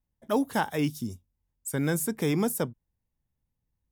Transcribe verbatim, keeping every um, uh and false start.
ɗauka aiki, sannan suka yi masa